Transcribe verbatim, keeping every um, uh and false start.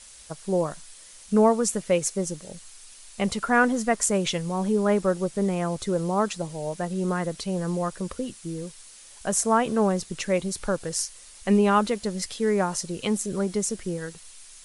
the floor, nor was the face visible. And to crown his vexation, while he labored with the nail to enlarge the hole that he might obtain a more complete view, a slight noise betrayed his purpose, and the object of his curiosity instantly disappeared,